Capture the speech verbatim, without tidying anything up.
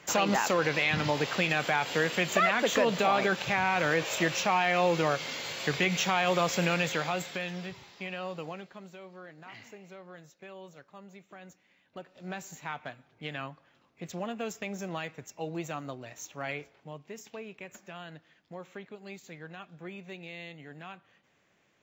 some up. sort of animal to clean up after. If it's That's an actual dog point. or cat, or it's your child or your big child, also known as your husband, you know, the one who comes over and knocks things over and spills, or clumsy friends. Look, messes happen, you know. It's one of those things in life that's always on the list, right? Well, this way it gets done more frequently, so you're not breathing in, you're not